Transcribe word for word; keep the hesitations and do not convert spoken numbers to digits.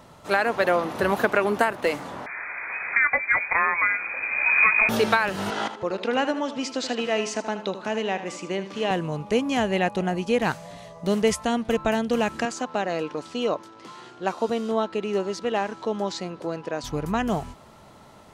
Claro, pero tenemos que preguntarte. Principal. Por otro lado, hemos visto salir a Isa Pantoja de la residencia almonteña de la Tonadillera, donde están preparando la casa para el rocío. La joven no ha querido desvelar cómo se encuentra su hermano.